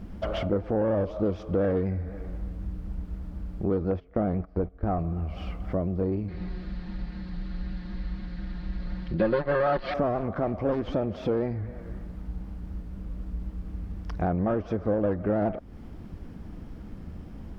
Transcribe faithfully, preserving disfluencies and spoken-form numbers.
before us this day with the strength that comes from Thee. Deliver us from complacency, and mercifully grant